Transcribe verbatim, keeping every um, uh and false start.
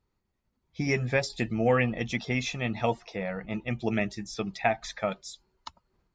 He invested more in education and health care and implemented some tax cuts.